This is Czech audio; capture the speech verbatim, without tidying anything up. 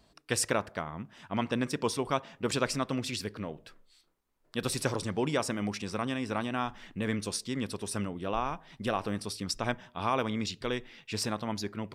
ke zkratkám a mám tendenci poslouchat, dobře, tak si na to musíš zvyknout. Mě to sice hrozně bolí, já jsem emočně zraněný, zraněná, nevím, co s tím, něco to se mnou dělá, dělá to něco s tím vztahem, aha, ale oni mi říkali, že si na to mám zvyknout,